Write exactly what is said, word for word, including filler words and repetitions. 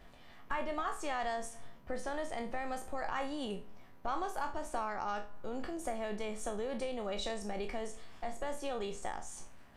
Hay demasiadas personas enfermas por allí. Vamos a pasar a un consejo de salud de nuestros médicos especialistas.